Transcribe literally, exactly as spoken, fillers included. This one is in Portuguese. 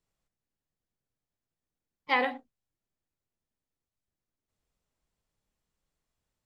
Era.